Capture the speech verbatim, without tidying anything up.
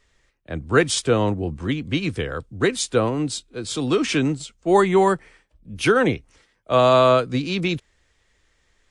And Bridgestone will be there. Bridgestone's solutions for your journey. Uh, the E V